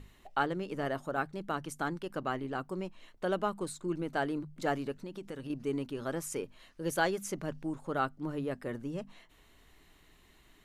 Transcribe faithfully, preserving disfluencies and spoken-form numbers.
आलमी इदारा खुराक ने पाकिस्तान के कबाली इलाकों में तलबा को स्कूल में तालीम जारी रखने की तरगीब देने की गरज से ग़िज़ाइयत से भरपूर खुराक मुहैया कर दी है।